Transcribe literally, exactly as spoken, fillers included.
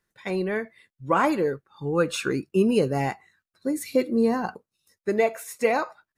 painter, writer, poetry, any of that, please hit me up. The next step